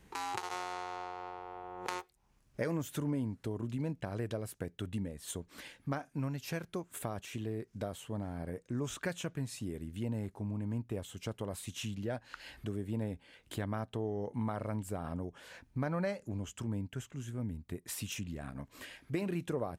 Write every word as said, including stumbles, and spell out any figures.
È uno strumento rudimentale dall'aspetto dimesso, ma non è certo facile da suonare. Lo scacciapensieri viene comunemente associato alla Sicilia, dove viene chiamato marranzano, ma non è uno strumento esclusivamente siciliano. Ben ritrovati